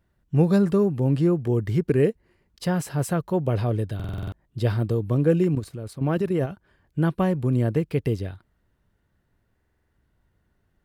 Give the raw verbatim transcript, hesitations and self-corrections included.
ᱢᱩᱜᱷᱚᱞ ᱫᱚ ᱵᱚᱝᱜᱤᱭᱚ ᱵᱚᱼᱰᱷᱤᱯ ᱨᱮ ᱪᱟᱥ ᱦᱟᱥᱟ ᱠᱚ ᱵᱟᱲᱦᱟᱣ ᱞᱮᱫᱟ, ᱡᱟᱦᱟᱸ ᱫᱚ ᱵᱟᱝᱟᱞᱤ ᱢᱩᱥᱞᱟᱹ ᱥᱚᱢᱟᱡᱽ ᱨᱮᱭᱟᱜ ᱱᱟᱯᱟᱭ ᱵᱩᱱᱭᱟᱹᱫ ᱮ ᱠᱮᱴᱮᱡᱟ ᱾